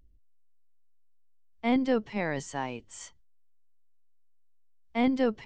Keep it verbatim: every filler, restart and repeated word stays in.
Endoparasites. Endoparasites